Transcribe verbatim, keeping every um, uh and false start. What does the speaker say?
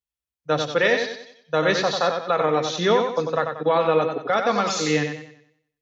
després d'haver cessat la relació contractual de l'advocat amb el client.